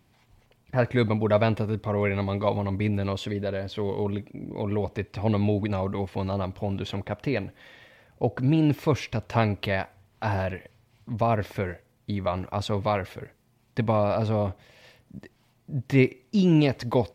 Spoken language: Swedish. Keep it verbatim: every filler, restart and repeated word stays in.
Här klubben borde ha väntat ett par år innan man gav honom binden och så vidare. Så, och, och låtit honom mogna och då få en annan pondus som kapten. Och min första tanke är varför, Ivan? Alltså varför? Det bara, alltså... Det är inget gott